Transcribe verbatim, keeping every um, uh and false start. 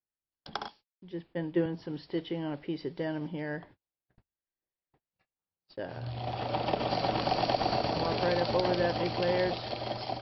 Just been doing some stitching on a piece of denim here. So, walk right up over that big layers.